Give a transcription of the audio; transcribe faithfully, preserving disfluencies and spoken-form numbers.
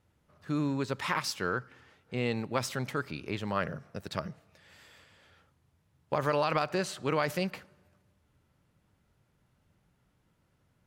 who was a pastor in Western Turkey, Asia Minor at the time. Well, I've read a lot about this. What do I think?